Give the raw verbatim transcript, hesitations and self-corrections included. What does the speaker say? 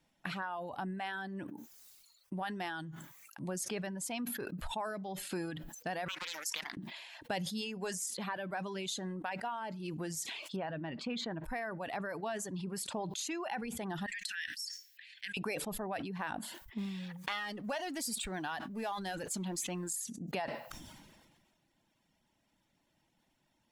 how a man, one man was given the same food, horrible food that everybody was given. But he was had a revelation by God. He was he had a meditation, a prayer, whatever it was. And he was told, chew everything a hundred times and be grateful for what you have. Mm. And whether this is true or not, we all know that sometimes things get